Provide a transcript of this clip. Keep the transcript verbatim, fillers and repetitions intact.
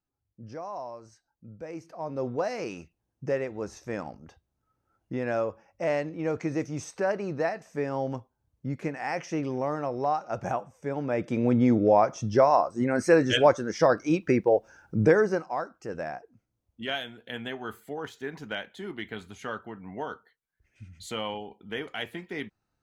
Jaws based on the way that it was filmed, you know, and, you know, because if you study that film, you can actually learn a lot about filmmaking when you watch Jaws. You know, instead of just and, watching the shark eat people, there's an art to that. Yeah, and, and they were forced into that too because the shark wouldn't work. So they, I think they